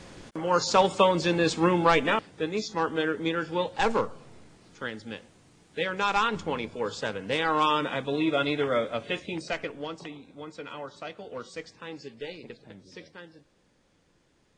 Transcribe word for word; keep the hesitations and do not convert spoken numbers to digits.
More cell phones in this room right now than these smart meter meters will ever transmit. They are not on twenty-four seven. They are on, I believe, on either a, a fifteen second once a once an hour cycle or six times a day. It depends. Six times a day.